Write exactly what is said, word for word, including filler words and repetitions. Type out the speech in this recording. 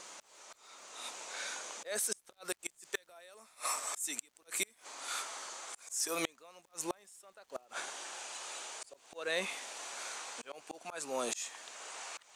Essa estrada aqui, se pegar ela, seguir por aqui, se eu não me engano, vai lá em Santa Clara. Só que, porém, já é um pouco mais longe.